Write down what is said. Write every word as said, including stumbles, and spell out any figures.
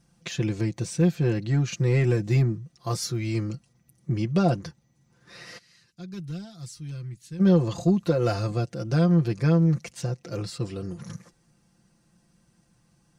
כשלבית הספר הגיעו שני ילדים עשויים מבד. אגדה עשויה מצמר וחוט על אהבת אדם וגם קצת על סובלנות.